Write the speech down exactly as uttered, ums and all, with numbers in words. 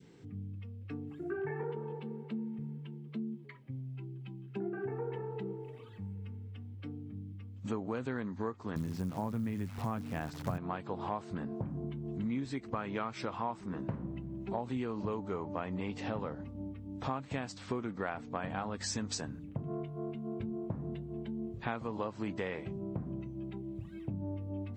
The Weather in Brooklyn is an automated podcast by Michael Hoffman. Music by Yasha Hoffman. Audio logo by Nate Heller. Podcast photograph by Alex Simpson. Have a lovely day.